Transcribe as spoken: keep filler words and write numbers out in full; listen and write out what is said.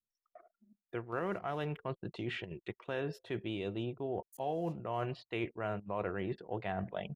The Rhode Island Constitution declares to be illegal all non-state-run lotteries or gambling.